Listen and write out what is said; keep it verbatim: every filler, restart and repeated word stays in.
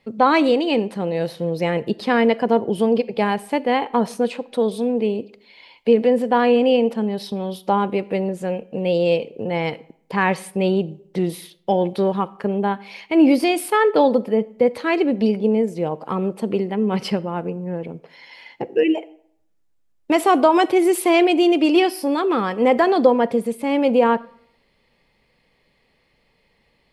Daha yeni yeni tanıyorsunuz, yani iki ay ne kadar uzun gibi gelse de aslında çok da uzun değil. Birbirinizi daha yeni yeni tanıyorsunuz. Daha birbirinizin neyi ne ters, neyi düz olduğu hakkında. Hani yüzeysel de oldu, de- detaylı bir bilginiz yok. Anlatabildim mi acaba, bilmiyorum. Böyle mesela domatesi sevmediğini biliyorsun ama neden o domatesi sevmediği